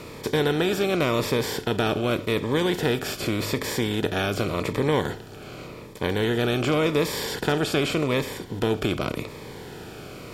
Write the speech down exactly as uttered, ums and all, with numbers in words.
an amazing analysis about what it really takes to succeed as an entrepreneur. I know you're going to enjoy this conversation with Bo Peabody.